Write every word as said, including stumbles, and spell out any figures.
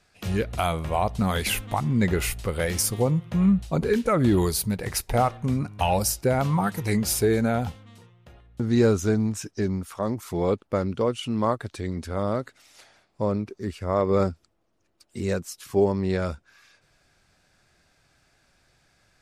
Hier erwarten euch spannende Gesprächsrunden und Interviews mit Experten aus der Marketingszene. Wir sind in Frankfurt beim Deutschen Marketingtag und ich habe jetzt vor mir